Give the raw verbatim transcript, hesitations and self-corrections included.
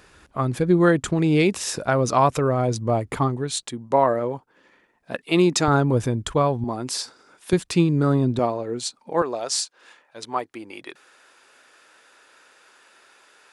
On February twenty-eighth, I was authorized by Congress to borrow, at any time within twelve months, fifteen million dollars or less, as might be needed.